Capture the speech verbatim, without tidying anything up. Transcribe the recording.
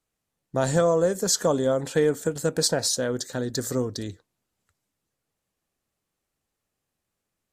Mae heolydd ysgolion rheilffyrdd a busnesau wedi cael eu difrodi.